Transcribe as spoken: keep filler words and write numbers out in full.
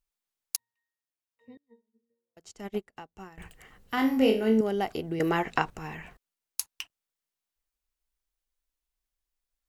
tarik apar. An be nonyuola e dwe mar apar.